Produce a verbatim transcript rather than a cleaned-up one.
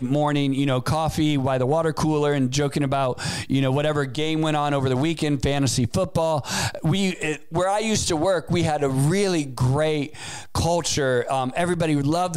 morning, you know, coffee by the water cooler and joking about, you know, whatever game went on over the weekend, fantasy football. We, it, where I used to work, we had a really great culture. Um, everybody loved